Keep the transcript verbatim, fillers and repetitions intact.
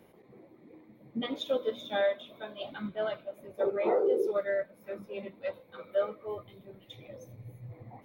Menstrual discharge from the umbilicus is a rare disorder associated with umbilical endometriosis.